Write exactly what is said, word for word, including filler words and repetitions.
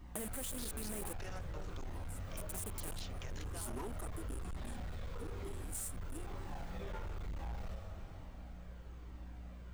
An impression has been made of non capability.